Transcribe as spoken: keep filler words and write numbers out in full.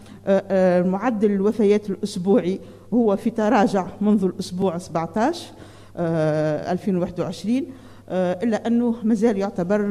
معدل الوفيات الأسبوعي هو في تراجع منذ الأسبوع سبعة عشر ألفين وواحد وعشرين، إلا أنه مازال يعتبر